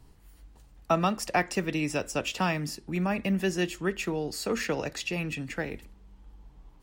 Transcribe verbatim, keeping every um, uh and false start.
Amongst activities at such times, we might envisage ritual social exchange and trade.